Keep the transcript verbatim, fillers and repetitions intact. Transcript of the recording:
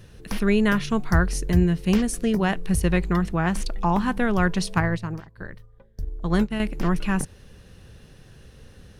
Three national parks in the famously wet Pacific Northwest all had their largest fires on record: Olympic, North Cascades,